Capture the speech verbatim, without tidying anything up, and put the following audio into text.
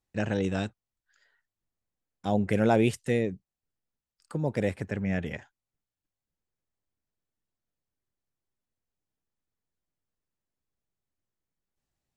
la realidad, aunque no la viste, ¿cómo crees que terminaría?